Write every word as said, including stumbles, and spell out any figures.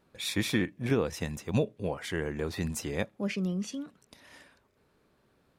时事热线节目，我是刘俊杰，我是宁欣。